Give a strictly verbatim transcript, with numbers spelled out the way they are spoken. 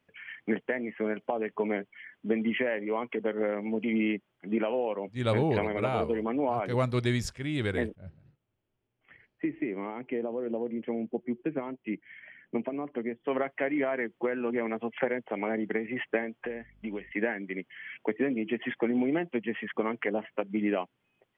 nel tennis o nel padel, come ben dicevi, o anche per motivi di lavoro, di lavoro, bravo, manuali. Anche quando devi scrivere. Eh, sì, sì, ma anche lavori, lavori diciamo, un po' più pesanti non fanno altro che sovraccaricare quello che è una sofferenza magari preesistente di questi tendini. Questi tendini gestiscono il movimento e gestiscono anche la stabilità.